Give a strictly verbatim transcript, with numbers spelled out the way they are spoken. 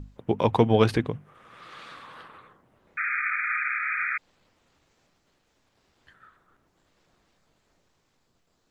À quoi bon rester, quoi.